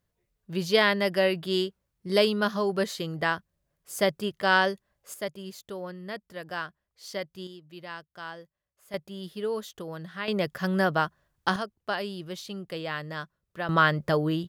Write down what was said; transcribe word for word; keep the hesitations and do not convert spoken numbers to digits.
ꯕꯤꯖꯌꯅꯒꯔꯒꯤ ꯂꯩꯃꯍꯧꯕꯁꯤꯡꯗ ꯁꯇꯤꯀꯥꯜ, ꯁꯇꯤ stone ꯅꯠꯇ꯭ꯔꯒ ꯁꯇꯤ ꯕꯤꯔꯥꯀꯥꯜ, ꯁꯇꯤ hero stone ꯍꯥꯏꯅ ꯈꯪꯅꯕ ꯑꯍꯛꯄ ꯑꯏꯕꯁꯤꯡ ꯀꯌꯥꯅ ꯄ꯭ꯔꯃꯥꯟ ꯇꯧꯏ꯫